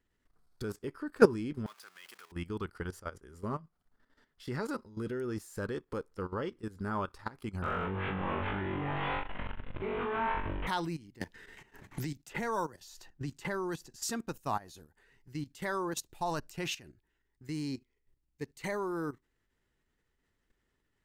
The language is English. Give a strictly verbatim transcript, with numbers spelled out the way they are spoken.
Does Iqra Khalid want to make it illegal to criticize Islam? She hasn't literally said it, but the right is now attacking her. Khalid, the terrorist, the terrorist sympathizer, the terrorist politician, the the terror